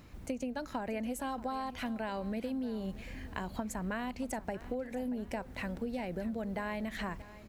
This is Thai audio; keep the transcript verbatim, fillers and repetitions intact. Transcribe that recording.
จริงๆต้องขอเรียนให้ทราบว่าทางเราไม่ได้มีความสามารถที่จะไปพูดเรื่องนี้กับทางผู้ใหญ่เบื้องบนได้นะคะ